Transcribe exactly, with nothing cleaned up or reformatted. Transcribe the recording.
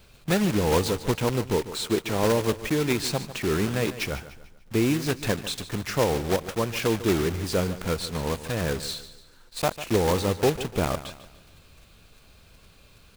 Many laws are put on the books which are of a purely sumptuary nature. These attempt to control what one shall do in his own personal affairs. Such laws are brought about